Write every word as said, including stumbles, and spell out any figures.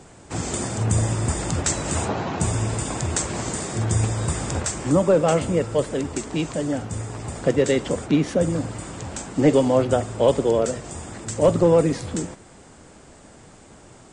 Mnogo je važnije postaviti pitanja kad je reč o pisanju, nego možda odgovore. Odgovori su